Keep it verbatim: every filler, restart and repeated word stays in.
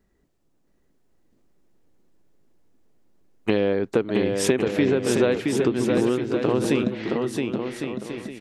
É, eu também. É, sempre fiz amizade, fiz todos os anos. Então, assim, então, assim, então, assim, então, assim.